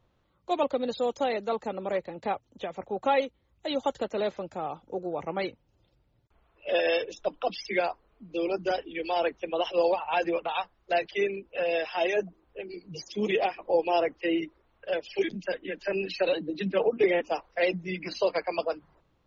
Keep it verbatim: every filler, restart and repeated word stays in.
gobolka Minnesota ee dalkan Mareykanka. Jacfar Kuukay ayuu khadka teleefanka ugu warramay. ee isqabqabsiga dawladda iyo maaragtay madaxda wax caadi oo dhaca laakiin hay'ad dastuuri ah oo maaragtay fulinta iyo tan sharci dejinta u dhigaysa hay'adii garsoorka ka maqan